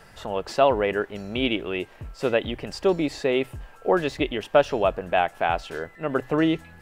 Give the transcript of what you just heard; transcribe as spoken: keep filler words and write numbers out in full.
personal accelerator immediately so that you can still be safe or just get your special weapon back faster. Number three,